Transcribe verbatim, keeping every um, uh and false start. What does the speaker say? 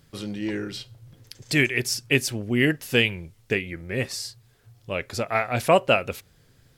thousand years. Dude, it's it's a weird thing that you miss. Like, because I, I felt that the